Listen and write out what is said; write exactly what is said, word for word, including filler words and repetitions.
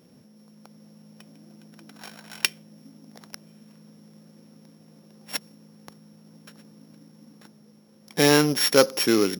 And step two is